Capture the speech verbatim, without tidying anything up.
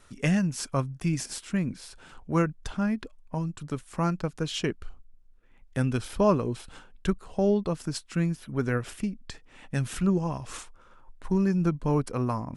The ends of these strings were tied onto the front of the ship, and the swallows took hold of the strings with their feet and flew off, pulling the boat along.